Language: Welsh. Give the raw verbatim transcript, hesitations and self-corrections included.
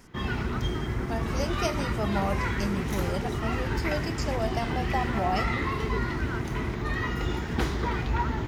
Mae'r blinc yn ei fy mod yn ei hwyr, ond wyt ti wedi clywed am y ddamwain?